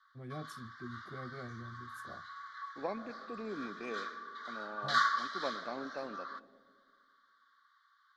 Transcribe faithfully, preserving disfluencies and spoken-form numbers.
その家賃っていくらぐらいなんですか？ワンベッドルームで、あの、はい。バンクーバーのダウンタウンだ